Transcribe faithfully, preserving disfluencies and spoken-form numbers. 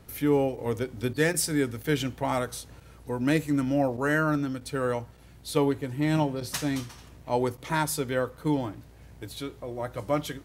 fuel or the, the density of the fission products. We're making them more rare in the material so we can handle this thing uh, with passive air cooling. It's just uh, like a bunch of